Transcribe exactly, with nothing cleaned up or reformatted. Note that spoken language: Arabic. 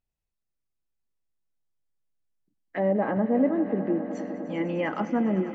آه لا، انا غالبا في البيت. يعني اصلا